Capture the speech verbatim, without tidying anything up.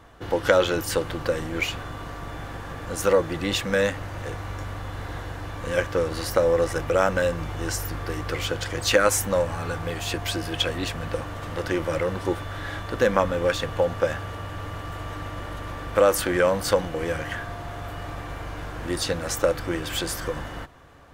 Pokażę, co tutaj już zrobiliśmy, jak to zostało rozebrane. Jest tutaj troszeczkę ciasno, ale my już się przyzwyczailiśmy do, do tych warunków. Tutaj mamy właśnie pompę pracującą, bo jak wiecie, na statku jest wszystko